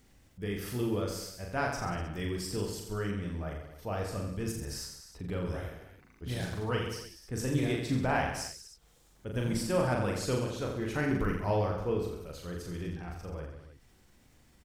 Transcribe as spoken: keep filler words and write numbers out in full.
they flew us at that time. They would still spring and like fly us on business to go there, which yeah. is great because then you yeah. get two bags. But then we still had like so much stuff. We were trying to bring all our clothes with us, right? So we didn't have to like